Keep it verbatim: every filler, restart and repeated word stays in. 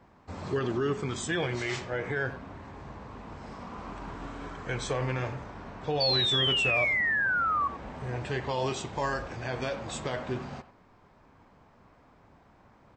where the roof and the ceiling meet right here. And so I'm going to pull all these rivets out and take all this apart and have that inspected.